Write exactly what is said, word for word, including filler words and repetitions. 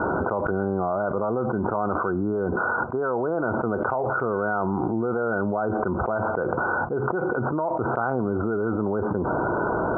top and anything like that, but I lived in China for a year, and their awareness and the culture around litter and waste and plastic, it's just, it's not the same as it is in Western